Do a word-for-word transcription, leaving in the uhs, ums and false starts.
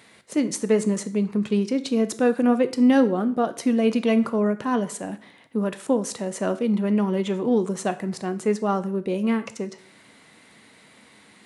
Since the business had been completed, she had spoken of it to no one but to Lady Glencora Palliser, who had forced herself into a knowledge of all the circumstances while they were being acted.